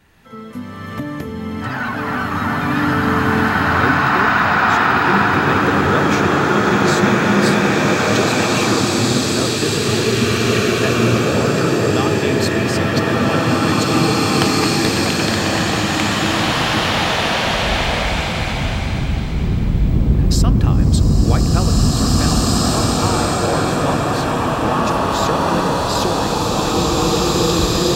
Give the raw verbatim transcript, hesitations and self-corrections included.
Sometimes white pelicans are found up high large flocks, watchful, circling, soaring.